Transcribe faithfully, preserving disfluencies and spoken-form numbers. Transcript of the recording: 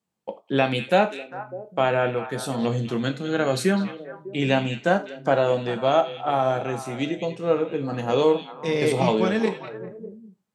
La mitad para lo que son los instrumentos de grabación y la mitad para donde va a recibir y controlar el manejador esos Eh, y audios. ponele